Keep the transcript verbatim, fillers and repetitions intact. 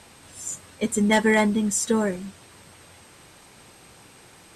It's a never-ending story.